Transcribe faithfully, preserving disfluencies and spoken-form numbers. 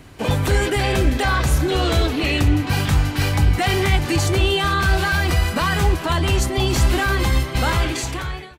Wo führt denn das nur hin? Wenn hätte ich nie allein, warum fall ich nicht rein? Weil ich keine